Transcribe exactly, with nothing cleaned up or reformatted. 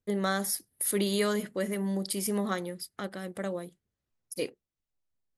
El más frío después de muchísimos años acá en Paraguay. Sí.